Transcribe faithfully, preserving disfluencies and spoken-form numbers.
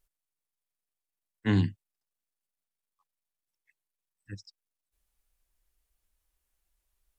Mh. Eh s